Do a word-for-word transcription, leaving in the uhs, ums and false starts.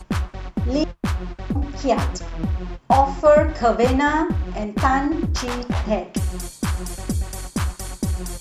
Lim Kiat, Orfeur Cavenagh and Tan Chee Teck.